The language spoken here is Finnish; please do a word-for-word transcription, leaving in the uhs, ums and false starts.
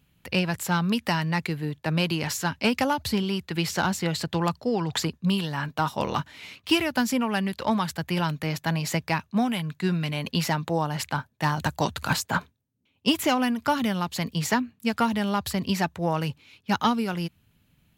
eivät saa mitään näkyvyyttä mediassa, eikä lapsiin liittyvissä asioissa tulla kuulluksi millään taholla. Kirjoitan sinulle nyt omasta tilanteestani sekä monen kymmenen isän puolesta täältä Kotkasta. Itse olen kahden lapsen isä ja kahden lapsen isäpuoli ja avioliitto